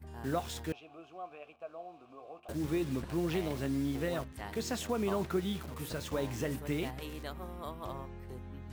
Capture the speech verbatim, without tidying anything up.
Lorsque j'ai besoin véritablement de me retrouver, de me plonger dans un univers, que ça soit mélancolique ou que ça soit exalté,